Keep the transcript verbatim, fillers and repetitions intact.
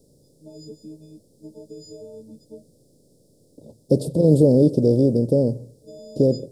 É tipo um John Wick da vida, então? Que é